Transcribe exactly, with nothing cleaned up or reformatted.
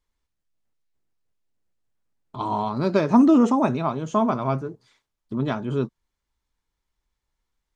哦，那对他们都是双反挺好，因为双反的话，这怎么讲就是